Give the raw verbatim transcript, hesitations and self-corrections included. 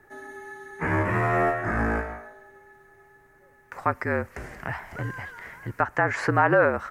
Je crois que elle, elle partage ce malheur.